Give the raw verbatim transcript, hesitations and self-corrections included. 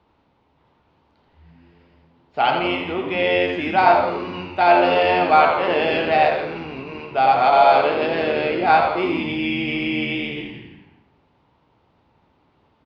සමිඳුගේ සිරන්තල වට රැන්දාර යති